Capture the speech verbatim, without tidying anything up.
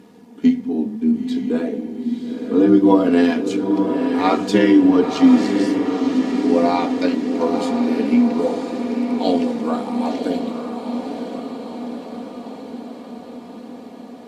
people do today? Well, let me go ahead and answer. I'll tell you what Jesus, what I think personally that he wrote on the ground. I think